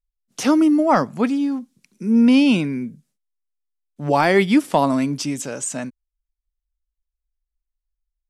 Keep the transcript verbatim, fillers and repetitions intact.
Tell me more. What do you mean? Why are you following Jesus? And